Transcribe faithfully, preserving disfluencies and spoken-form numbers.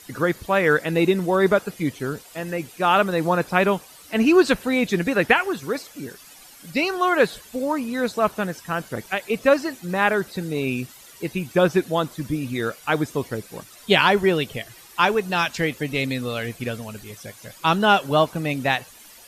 a great player, and they didn't worry about the future, and they got him and they won a title, and he was a free agent to be. Like, that was riskier. Dame Lillard has four years left on his contract. I, it doesn't matter to me if he doesn't want to be here. I would still trade for him. Yeah, I really care. I would not trade for Damian Lillard if he doesn't want to be a Sixer. I'm not welcoming that.